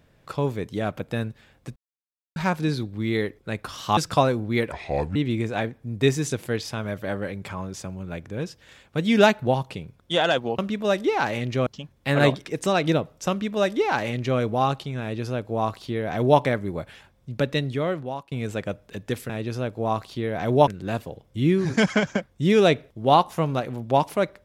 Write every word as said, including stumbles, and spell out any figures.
COVID, yeah, but then the have this weird, like, ho- just call it weird hobby because I this is the first time I've ever encountered someone like this. But you like walking. Yeah, I like walking. Some people like, yeah, I enjoy walking. And I like, know. It's not like, you know, some people like, yeah, I enjoy walking. I just like walk here. I walk everywhere. But then your walking is like a, a different, I just like walk here. I walk level. You, you like walk from like, walk for like